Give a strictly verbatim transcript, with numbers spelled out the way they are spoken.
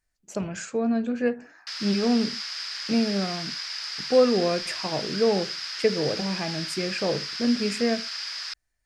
怎么说呢？就是你用那个菠萝炒肉，这个我倒还能接受。问题是